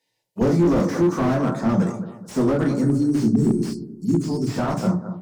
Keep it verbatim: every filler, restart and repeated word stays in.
Whether you love true crime or comedy, celebrity interviews and news, you call the shots on